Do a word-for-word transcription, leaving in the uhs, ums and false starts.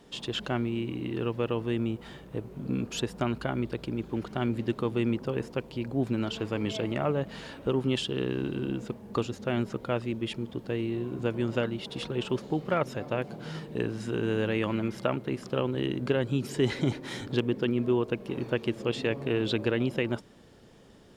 ścieżkami rowerowymi, przystankami, takimi punktami widokowymi. To jest takie główne nasze zamierzenie, ale również korzystając z okazji byśmy tutaj zawiązali ściślejszą współpracę, tak, z rejonem z tamtej strony granicy, żeby to nie było takie, takie coś jak, że granica i nas